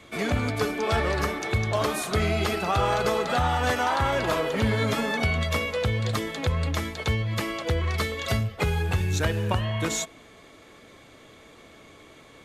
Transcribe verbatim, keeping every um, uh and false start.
You took forever, oh sweetheart, oh darling, I love you. Zij pakt de